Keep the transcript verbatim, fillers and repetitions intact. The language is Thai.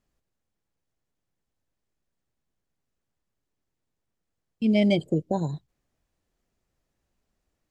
มีในเน็ตฟลิกซ์ป่ะคะ